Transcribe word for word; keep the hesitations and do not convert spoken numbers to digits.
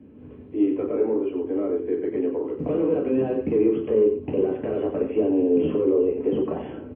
Y trataremos de solucionar este pequeño problema. ¿Cuándo fue la primera vez que vio usted que las caras aparecían en el suelo de, de su casa?